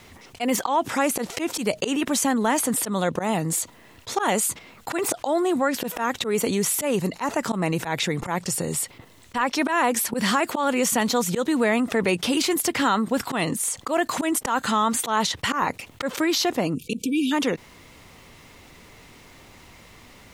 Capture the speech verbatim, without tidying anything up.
And is all priced at fifty to eighty percent less than similar brands. Plus, Quince only works with factories that use safe and ethical manufacturing practices. Pack your bags with high-quality essentials you'll be wearing for vacations to come with Quince. Go to quince.com slash pack for free shipping and three hundred